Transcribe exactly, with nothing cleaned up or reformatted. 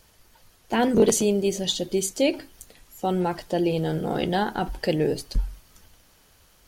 Dann wurde sie in dieser Statistik von Magdalena Neuner abgelöst.